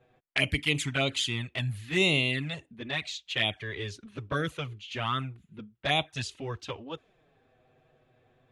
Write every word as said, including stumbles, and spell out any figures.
epic introduction, and then the next chapter is the birth of John the Baptist foretold. What?